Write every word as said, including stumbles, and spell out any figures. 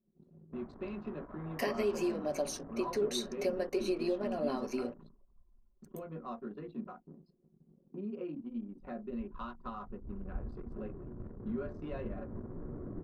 Cada idioma dels subtítols té el mateix idioma en l'àudio. E A Ds have been a hot topic in the United States lately. U S C I S,